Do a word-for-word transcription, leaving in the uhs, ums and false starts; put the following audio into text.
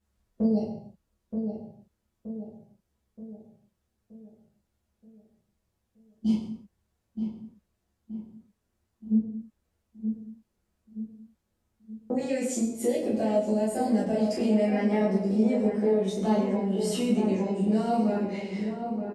Ouais, ouais, ouais, ouais, ouais, oui, aussi. C'est vrai que par rapport à ça, on n'a pas du tout les mêmes manières de vivre que, je sais pas, les gens du sud et les gens du nord. euh,